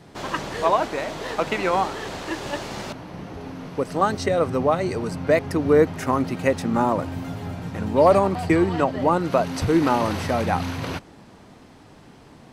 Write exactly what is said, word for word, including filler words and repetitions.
I like that. I'll keep you on. With lunch out of the way, it was back to work trying to catch a marlin. And right on cue, not one but two marlin showed up.